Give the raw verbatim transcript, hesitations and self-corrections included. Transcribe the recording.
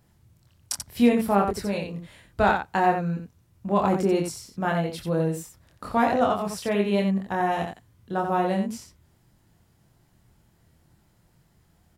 few and far between. But um, what I did manage was quite a lot of Australian uh, Love Island.